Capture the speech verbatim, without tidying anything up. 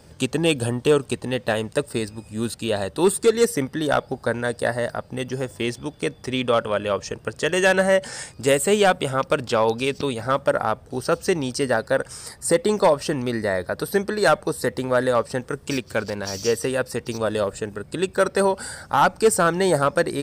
कितने घंटे और कितने टाइम तक फेसबुक यूज़ किया है। तो उसके लिए सिंपली आपको करना क्या है, अपने जो है फेसबुक के थ्री डॉट वाले ऑप्शन पर चले जाना है। जैसे ही आप यहाँ पर जाओगे तो यहाँ पर आपको सबसे नीचे जाकर सेटिंग का ऑप्शन मिल जाएगा। तो सिंपली आपको सेटिंग वाले ऑप्शन पर क्लिक कर देना है। जैसे ही आप सेटिंग वाले ऑप्शन पर क्लिक करते हो, आपके सामने यहाँ पर एक